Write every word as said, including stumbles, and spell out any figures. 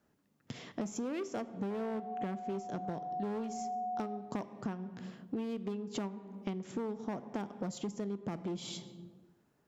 A series of biographies about Louis Ng Kok Kwang, Wee Beng Chong, and Foo Hong Tatt was recently published.